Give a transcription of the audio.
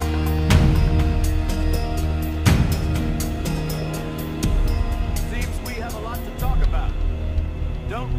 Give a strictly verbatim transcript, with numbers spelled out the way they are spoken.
Seems we have a lot to talk about. Don't